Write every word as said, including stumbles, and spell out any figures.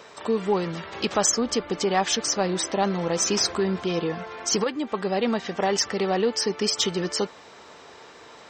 войну и, по сути, потерявших свою страну, Российскую империю. Сегодня поговорим о февральской революции тысяча девятьсот